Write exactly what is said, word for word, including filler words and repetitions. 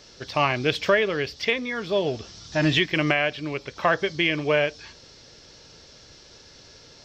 For time. This trailer is ten years old, and as you can imagine, with the carpet being wet,